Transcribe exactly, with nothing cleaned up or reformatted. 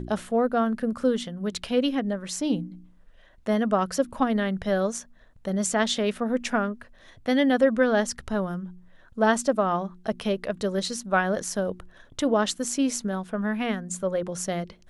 a foregone conclusion which Katy had never seen, then a box of quinine pills, then a sachet for her trunk, then another burlesque poem, last of all, a cake of delicious violet soap to wash the sea smell from her hands, the label said.